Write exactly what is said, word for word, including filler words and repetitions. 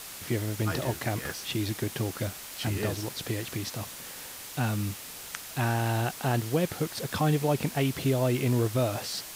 If you've ever been I to OggCamp, yes. she's a good talker she and is. does lots of P H P stuff. Um, uh, and webhooks are kind of like an A P I in reverse.